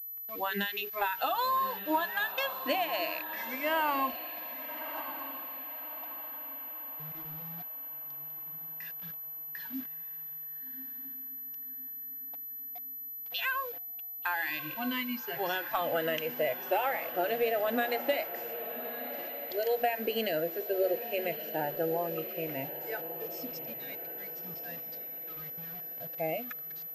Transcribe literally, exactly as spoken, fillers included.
one ninety-five. Oh, one ninety-six. Here we go. All right. one ninety-six. We'll have to call it one ninety-six. All right. Pona Vida one ninety-six. Little Bambino. This is the little K-Mix side, the longy K-Mix. Yep. It's sixty-nine degrees inside right now. Okay.